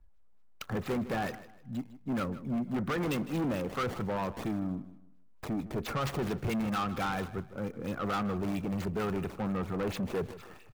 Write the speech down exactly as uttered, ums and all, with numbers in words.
I think that, you, you know, you, you're bringing in Ime, first of all, to to, to trust his opinion on guys with, uh, around the league and his ability to form those relationships.